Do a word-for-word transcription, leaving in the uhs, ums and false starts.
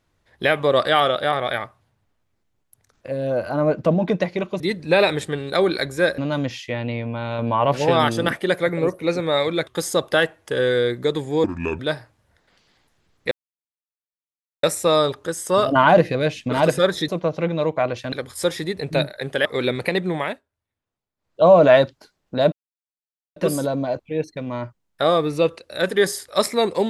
لعبة رائعة رائعة رائعة. آه، انا طب ممكن تحكي لي قصه؟ جديد، لا لا، مش من اول ان الاجزاء. انا مش يعني ما ما ما اعرفش هو عشان ال... احكي لك راجناروك لازم اقول لك قصة بتاعت جاد اوف وور اللي قبلها. يسا ما القصة انا عارف يا باشا، ما انا عارف باختصار شديد. القصه بتاعت راجناروك علشان. باختصار شديد، انت مم. انت لعب... لما كان ابنه معاه. اه لعبت لعبت لما بص، لما اتريس كان معاه. اه بالظبط، ادريس اصلا